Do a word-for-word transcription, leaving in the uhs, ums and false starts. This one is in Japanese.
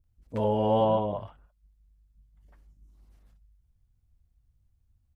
おー。